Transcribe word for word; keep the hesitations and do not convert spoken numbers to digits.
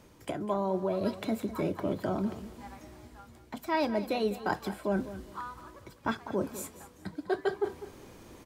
Get more awake as the day goes on. I tell you, my day is back to front. It's backwards.